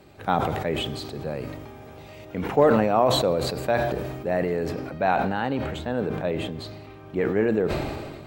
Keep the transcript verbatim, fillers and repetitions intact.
complications to date. Importantly also, it's effective. That is, about ninety percent of the patients get rid of their